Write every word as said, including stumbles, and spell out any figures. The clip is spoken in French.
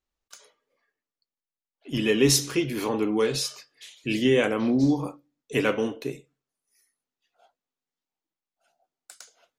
Il est l'esprit du vent de l'Ouest, lié à l'amour et la bonté.